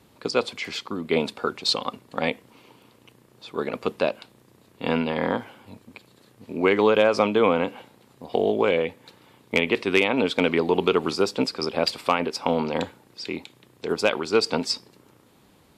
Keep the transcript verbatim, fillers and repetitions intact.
because that's what your screw gains purchase on, right? So we're going to put that in there, wiggle it as I'm doing it the whole way. You're going to get to the end, there's going to be a little bit of resistance because it has to find its home there. See, there's that resistance.